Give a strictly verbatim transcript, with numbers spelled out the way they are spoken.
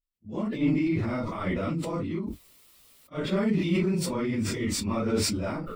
What indeed have I done for you? A child even soils its mother's lap,